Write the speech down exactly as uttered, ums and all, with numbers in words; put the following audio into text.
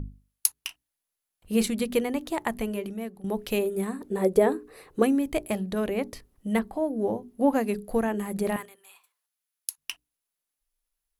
Gĩcunjĩ kĩnene kĩa ateng'eri me ngumo Kenya na nja moimĩte Eldoret na koguo gũgagĩkũra na njĩra nene.